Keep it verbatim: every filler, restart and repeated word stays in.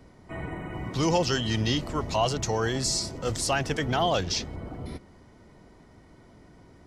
Blue holes are unique repositories of scientific knowledge.